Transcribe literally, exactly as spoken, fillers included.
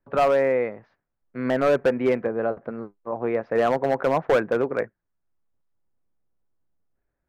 otra vez menos dependientes de la tecnología, seríamos como que más fuertes, ¿tú crees?